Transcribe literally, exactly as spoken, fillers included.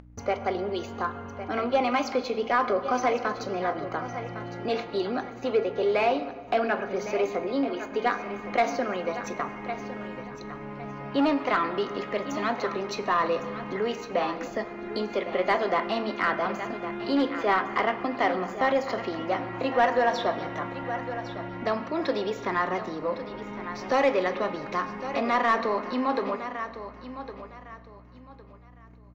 esperta linguista, ma non viene mai specificato cosa le faccia nella vita. Nel film si vede che lei è una professoressa di linguistica presso un'università. In entrambi il personaggio principale, Louise Banks, interpretato da Amy Adams, inizia a raccontare una storia a sua figlia riguardo alla sua vita. Da un punto di vista narrativo, Storia della tua vita è narrato in modo molto